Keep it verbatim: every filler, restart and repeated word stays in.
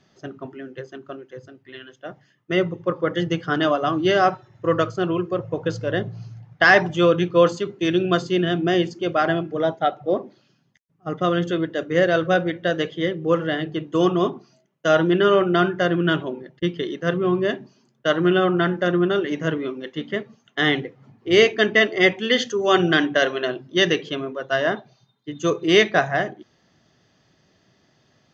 Complementation, कन्वर्टेशन, clean staff. मैं properties दिखाने वाला हूँ। ये आप प्रोडक्शन रूल पर फोकस करें। टाइप जो रिकर्सिव ट्यूरिंग मशीन है, मैं इसके बारे में बोला था आपको, alpha one beta. Where alpha beta देखिए बोल रहे हैं कि दोनों टर्मिनल और नॉन टर्मिनल होंगे, ठीक है, इधर भी होंगे टर्मिनल और नॉन टर्मिनल, इधर भी होंगे, ठीक है। And A contain at least one non terminal. ये देखिए मैं बताया कि जो ए का है